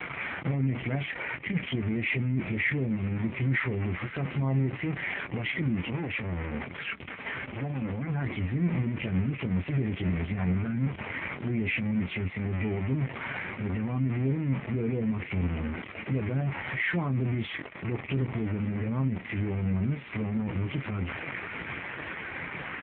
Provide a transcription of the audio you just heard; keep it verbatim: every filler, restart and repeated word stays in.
Örnekler, Türkiye'de yaşıyor olmanın getirmiş olduğu fırsat maliyeti başka bir ülkede yaşamalarıdır. Zaman zaman herkesin bunu kendini sorması gerekebilir. Yani ben bu yaşamın içerisinde doğdum ve devam ediyorum, böyle olmak zorundayım. Ya da şu anda bir doktora programını devam ettiriyor olmanız ve ona vakit harcıyor